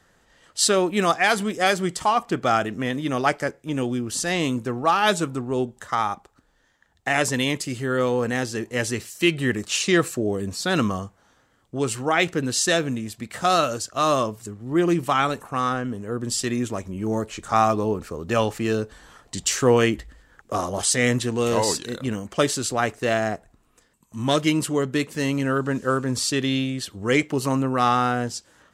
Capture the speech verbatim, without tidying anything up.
So, you know, as we as we talked about it, man, you know, like, I, you know, we were saying, the rise of the rogue cop as an anti-hero and as a, as a figure to cheer for in cinema was ripe in the seventies because of the really violent crime in urban cities like New York, Chicago, and Philadelphia, Detroit, uh, Los Angeles, oh, yeah. you know, places like that. Muggings were a big thing in urban urban cities. Rape was on the rise.